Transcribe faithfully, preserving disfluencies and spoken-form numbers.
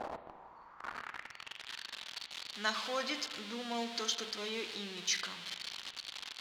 находит, думал то, что твое имечко.